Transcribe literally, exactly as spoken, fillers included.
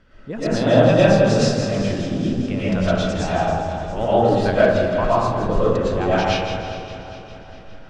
Yes, yes, man. Yes, yes, game touches have all the respect you possibly put into the action.